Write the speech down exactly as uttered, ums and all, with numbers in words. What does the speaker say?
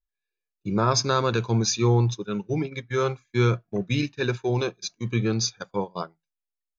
Die Maßnahme der Kommission zu den Roaminggebühren für Mobiltelefone ist übrigens hervorragend.